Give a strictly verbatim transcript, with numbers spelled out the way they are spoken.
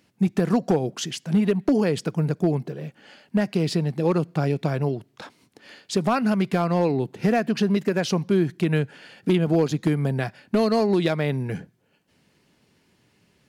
niiden rukouksista, niiden puheista, kun niitä kuuntelee, näkee sen, että ne odottaa jotain uutta. Se vanha, mikä on ollut, herätykset, mitkä tässä on pyyhkinyt viime vuosikymmenä, ne on ollut ja mennyt.